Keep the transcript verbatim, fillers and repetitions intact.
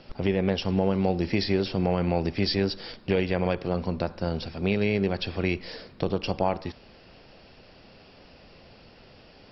Evidentment són moments molt difícils, són moments molt difícils. Jo ja me vaig posar en contacte amb la família, li vaig oferir tot el suport.